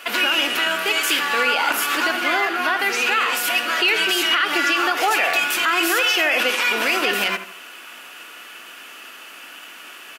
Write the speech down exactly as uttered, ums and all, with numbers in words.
sixty-three S with a blue leather strap. Here's me packaging the order. I'm not sure if it's really him.